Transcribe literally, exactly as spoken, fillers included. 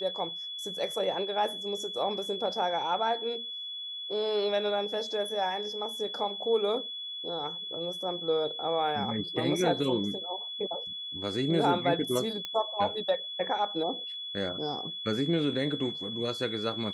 ja komm, bist jetzt extra hier angereist, du musst jetzt auch ein bisschen ein paar Tage arbeiten. Wenn du dann feststellst, ja, eigentlich machst du hier kaum Kohle, ja, dann ist dann blöd. Aber ja, ich man denke, muss halt so ein bisschen auch was ich mir haben, so weil denke, die Zwiebeln zocken auch die Bäcker ab, ne? Ja. ja. Was ich mir so denke, du, du hast ja gesagt, man